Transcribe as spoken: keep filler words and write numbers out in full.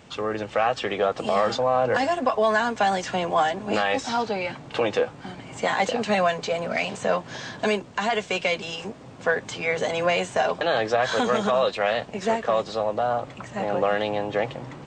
Sororities and frats, or do you go out to yeah. bars a lot? Or? I got a bar. Well, now I'm finally twenty-one. Wait, nice. How old are you? twenty-two. Oh, nice. Yeah, I turned yeah. twenty-one in January, and so, I mean, I had a fake I D for two years anyway, so. I know, exactly. We're in college, right? Exactly. That's what college is all about. Exactly. You know, learning and drinking.